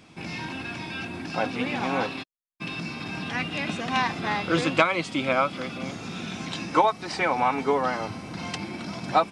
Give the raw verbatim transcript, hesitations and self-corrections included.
What's he doing? Back there's the hat back. There's the Dynasty house right there. Go up this hill, Mom, and go around. Up.